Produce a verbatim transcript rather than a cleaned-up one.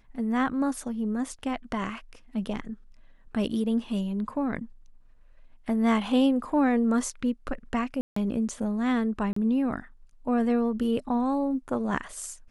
and that muscle he must get back again by eating hay and corn. And that hay and corn must be put back again into the land by manure, or there will be all the less